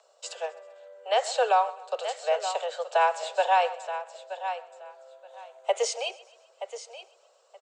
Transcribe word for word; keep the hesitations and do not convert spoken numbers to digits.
Net zolang tot het gewenste resultaat is bereikt. Het is niet, het is niet